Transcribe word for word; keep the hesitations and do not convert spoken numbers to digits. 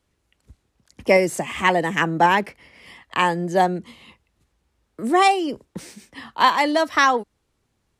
goes to hell in a handbag. And um, Ray, I, I love how